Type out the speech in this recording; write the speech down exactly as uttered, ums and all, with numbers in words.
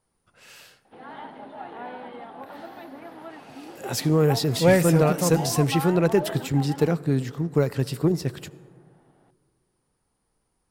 Excuse-moi, là, ça me ouais, chiffonne dans la, ça, ça me chiffonne dans la tête parce que tu me disais tout à l'heure que du coup, quoi, la Creative Commons, c'est-à-dire que tu